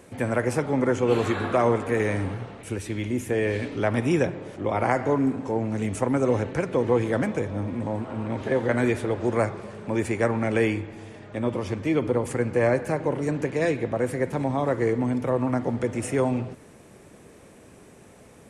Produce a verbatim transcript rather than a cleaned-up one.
Tendrá que ser el Congreso de los Diputados el que flexibilice la medida. Lo hará con, con el informe de los expertos, lógicamente. No, no, no creo que a nadie se le ocurra modificar una ley en otro sentido, pero frente a esta corriente que hay, que parece que estamos ahora, que hemos entrado en una competición